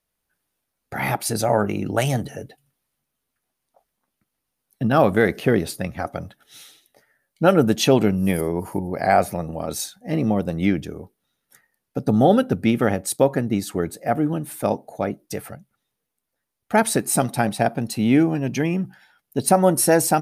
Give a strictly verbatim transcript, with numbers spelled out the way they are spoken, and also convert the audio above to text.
perhaps has already landed. And now a very curious thing happened. None of the children knew who Aslan was, any more than you do. But the moment the beaver had spoken these words, everyone felt quite different. Perhaps it sometimes happened to you in a dream, that someone says something